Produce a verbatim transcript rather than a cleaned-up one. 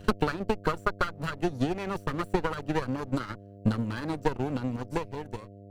client ಕಳ್ಸಕ್ಕಾಗದ ಹಾಗೆ ಏನೇನೋ ಸಮಸ್ಯೆಗಳಾಗಿವೆ ಅನ್ನೋದನ್ನ ನಮ್ಮ ಮ್ಯಾನೇಜರ್ ನನ್ ಮೊದ್ಲೇ ಹೇಳ್ದೆ